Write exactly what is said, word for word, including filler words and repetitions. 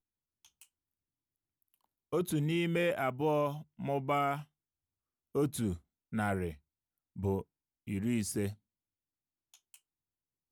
Otu n'ime abụọ mụbaa otu narị bụ iri ise.